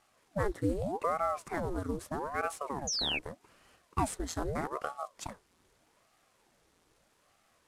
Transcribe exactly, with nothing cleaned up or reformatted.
من توی این دوره تمام روزنامه رو سراغ کردم. اسمشم نبوده حاجم.